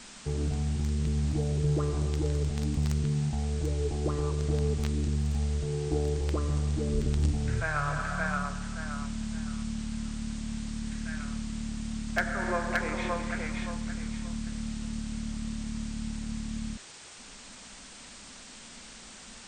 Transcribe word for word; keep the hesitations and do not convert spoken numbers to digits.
Sound, sound, sound, sound, sound. Echolocation, echolocation.